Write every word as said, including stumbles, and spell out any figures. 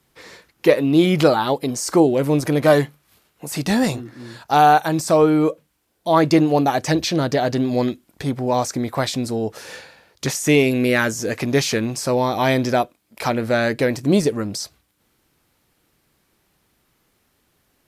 get a needle out in school, everyone's going to go, what's he doing? Mm-hmm. Uh, and so I didn't want that attention. I, did, I didn't want people asking me questions or just seeing me as a condition. So I, I ended up kind of uh, going to the music rooms.